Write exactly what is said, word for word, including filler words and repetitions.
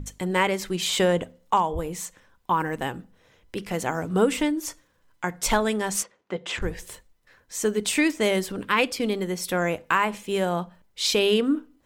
and that is we should always honor them because our emotions are telling us the truth. So the truth is, when I tune into this story, I feel shame